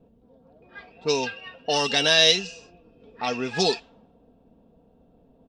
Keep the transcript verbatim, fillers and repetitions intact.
to organize a revolt